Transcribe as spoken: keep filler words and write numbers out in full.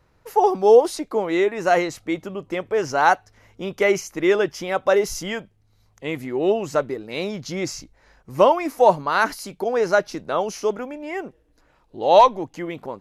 Informou-se com eles a respeito do tempo exato em que a estrela tinha aparecido. Enviou-os a Belém e disse: vão informar-se com exatidão sobre o menino. Logo que o encontrarem,